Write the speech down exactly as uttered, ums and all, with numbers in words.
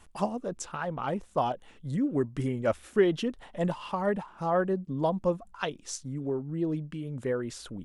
All the time I thought you were being a frigid and hard-hearted lump of ice. You were really being very sweet.